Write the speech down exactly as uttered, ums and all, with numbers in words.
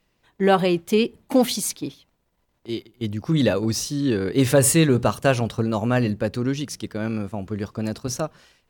leur a été confisqué. Et, et du coup, il a aussi euh, effacé le partage entre le normal et le pathologique, ce qui est quand même, enfin, on peut lui reconnaître ça.